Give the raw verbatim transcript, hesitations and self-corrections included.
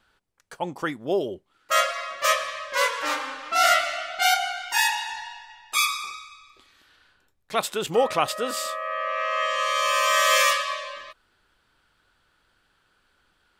concrete wall. Clusters, more clusters.